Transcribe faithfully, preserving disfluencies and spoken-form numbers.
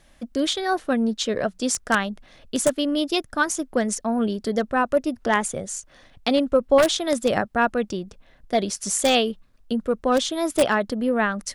Institutional furniture of this kind is of immediate consequence only to the propertied classes, and in proportion as they are propertied, that is to say, in proportion as they are to be ranked